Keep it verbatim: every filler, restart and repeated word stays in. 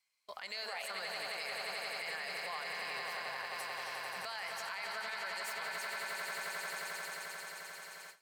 Well, I know that right. some of you do, and I applaud you for that. But I remember this one.